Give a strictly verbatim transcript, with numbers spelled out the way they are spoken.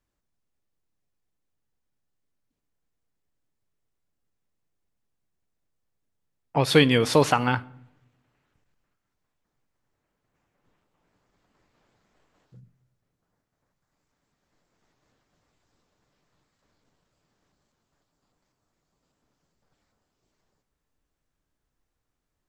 哦，所以你有受伤啊？